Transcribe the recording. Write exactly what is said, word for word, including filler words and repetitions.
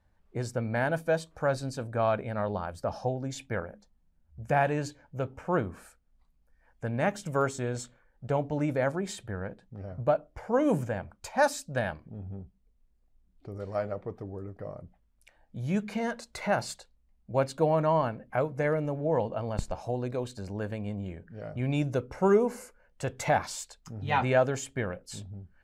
is the manifest presence of God in our lives, the Holy Spirit. That is the proof. The next verse is, don't believe every spirit, yeah. but prove them, test them. Mm-hmm. Do they line up with the Word of God? You can't test what's going on out there in the world unless the Holy Ghost is living in you. Yeah. You need the proof to test mm-hmm. yeah. the other spirits. Mm-hmm.